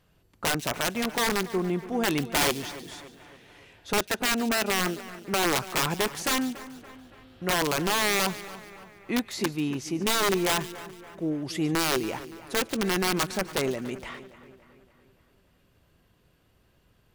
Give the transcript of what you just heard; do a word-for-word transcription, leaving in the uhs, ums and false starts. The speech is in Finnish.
Kansanradion kolmen tunnin puhelinpäivystys. Soittakaa numeroon nolla kahdeksan nolla nolla yksi viisi neljä kuusi neljä. Soittaminen ei maksa teille mitään.